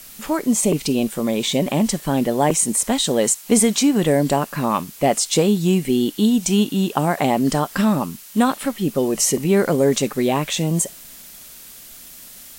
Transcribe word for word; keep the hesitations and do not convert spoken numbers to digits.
For important safety information and to find a licensed specialist, visit Juvederm dot com. That's J U V E D E R M dot com. Not for people with severe allergic reactions,